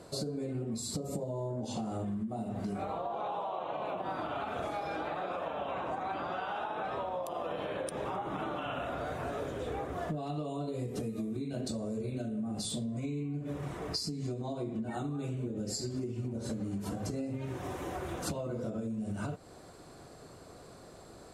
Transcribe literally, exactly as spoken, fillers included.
Semil Mustafa Muhammad. وعلى آله الطيبين الطاهرين المعصومين سيما ابن عمه ووصيه وخليفته فارق بين الحق